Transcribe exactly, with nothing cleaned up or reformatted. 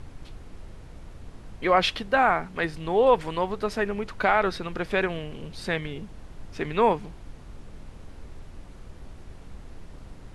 Eu acho que dá, mas novo, novo tá saindo muito caro. Você não prefere um semi, semi novo?